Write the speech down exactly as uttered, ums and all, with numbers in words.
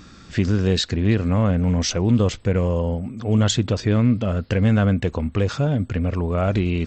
Difícil de describir, ¿no?, en unos segundos, pero una situación uh, tremendamente compleja, en primer lugar, y